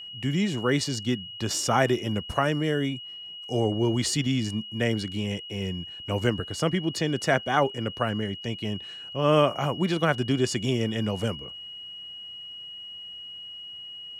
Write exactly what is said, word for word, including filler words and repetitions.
do these races get decided in the primary, or will we see these names again in November? Because some people tend to tap out in the primary thinking, uh, we just gonna have to do this again in November.